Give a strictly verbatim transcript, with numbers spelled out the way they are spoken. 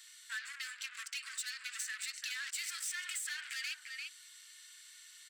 कानून ने उनकी मूर्ति को जल में विसर्जित किया जिस उत्साह के साथ गणेश गणेश